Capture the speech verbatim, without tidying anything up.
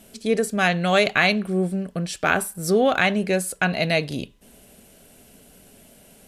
jedes Mal neu eingrooven und sparst so einiges an Energie.